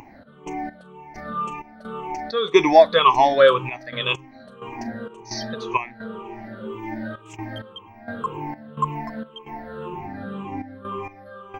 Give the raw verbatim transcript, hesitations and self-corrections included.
It's always good to walk down a hallway with nothing in it. It's, it's fun.